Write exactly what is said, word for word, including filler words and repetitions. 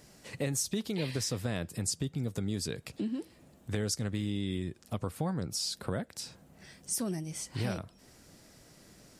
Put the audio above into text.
And speaking of this event, and speaking of the music, mm-hmm. there's going to be a performance, correct? そうなんです。Yeah. はい